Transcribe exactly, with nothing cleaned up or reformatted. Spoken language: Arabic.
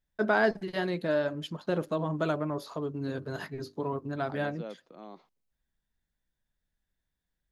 بعد يعني ك... مش محترف طبعا، بلعب انا واصحابي، بن... بنحجز كوره وبنلعب يعني. حجزات اه.